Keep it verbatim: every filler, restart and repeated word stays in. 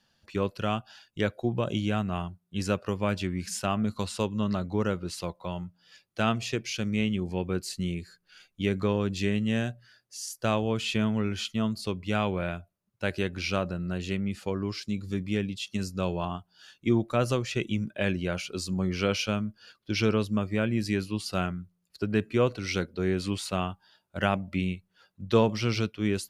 Piotra, Jakuba i Jana i zaprowadził ich samych osobno na górę wysoką. Tam się przemienił wobec nich. Jego odzienie stało się lśniąco białe, tak jak żaden na ziemi folusznik wybielić nie zdoła. I ukazał się im Eliasz z Mojżeszem, którzy rozmawiali z Jezusem. Wtedy Piotr rzekł do Jezusa: Rabbi, dobrze, że tu jest